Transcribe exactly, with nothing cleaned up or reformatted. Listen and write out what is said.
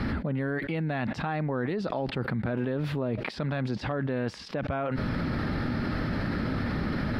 when you're in that time where it is ultra competitive, like sometimes it's hard to step out and